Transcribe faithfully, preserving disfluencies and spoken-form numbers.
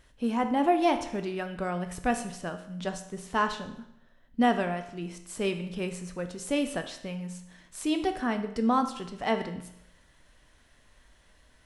He had never yet heard a young girl express herself in just this fashion. Never, at least, save in cases where to say such things seemed a kind of demonstrative evidence